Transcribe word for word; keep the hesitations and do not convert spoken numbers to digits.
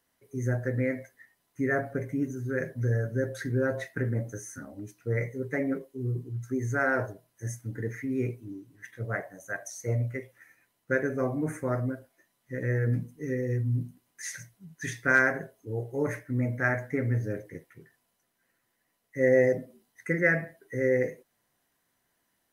exatamente tirar partido da, da, da possibilidade de experimentação. Isto é, eu tenho utilizado a cenografia e os trabalhos nas artes cênicas para, de alguma forma, eh, eh, testar ou, ou experimentar temas de arquitetura. Eh, se calhar, eh,